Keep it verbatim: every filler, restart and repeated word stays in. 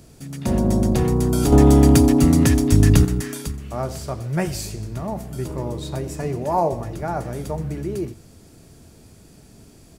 That's amazing, no? Because I say, wow, my God, I don't believe.